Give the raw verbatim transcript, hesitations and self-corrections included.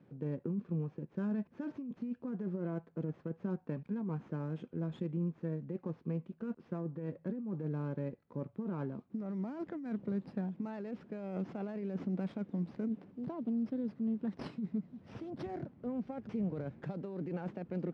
de înfrumusețare, s-ar simți cu adevărat răsfățate la masaj, la ședințe de cosmetică sau de remodelare corporală. Normal că mi-ar plăcea, mai ales că salariile sunt așa cum sunt. Da, bineînțeles că nu-i place. Sincer, îmi fac singură cadouri din astea pentru